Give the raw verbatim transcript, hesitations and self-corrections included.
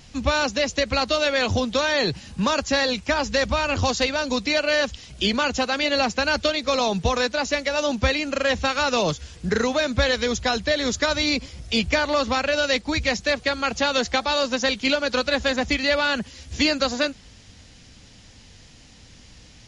De este plató de Bel, junto a él marcha el Cas de Par, José Iván Gutiérrez, y marcha también el Astana, Toni Colón. Por detrás se han quedado un pelín rezagados Rubén Pérez de Euskaltel Euskadi y Carlos Barredo de Quick Step, que han marchado escapados desde el kilómetro trece, es decir, llevan ciento sesenta